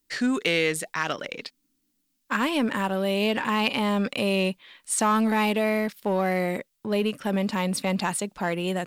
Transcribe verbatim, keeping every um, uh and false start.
Who is Adelaide? I am Adelaide. I am a songwriter for Lady Clementine's Fantastic Party. That's